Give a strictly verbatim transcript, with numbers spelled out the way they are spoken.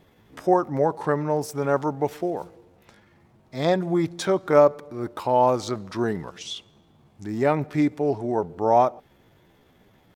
deport more criminals than ever before. And we took up the cause of dreamers, the young people who were brought